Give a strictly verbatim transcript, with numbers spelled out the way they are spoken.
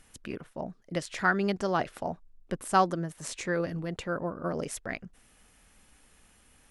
It's beautiful. It is charming and delightful, but seldom is this true in winter or early spring.